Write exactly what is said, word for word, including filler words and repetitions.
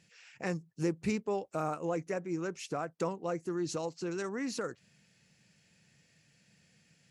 And the people uh, like Debbie Lipstadt don't like the results of their research.